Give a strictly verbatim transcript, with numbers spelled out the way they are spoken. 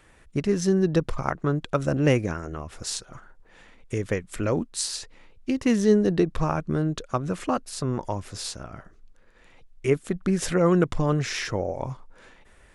It is in the department of the Lagan officer. If it floats, it is in the department of the flotsam officer. If it be thrown upon shore,